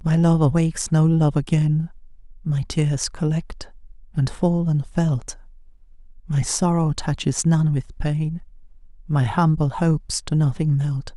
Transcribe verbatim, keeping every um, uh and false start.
My love awakes no love again, my tears collect and fall unfelt. My sorrow touches none with pain, my humble hopes to nothing melt.